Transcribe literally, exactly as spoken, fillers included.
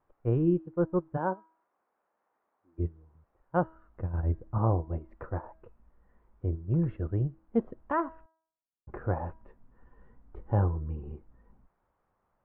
Cage little doll? You tough guys always crack, and usually it's after cracked. Tell me,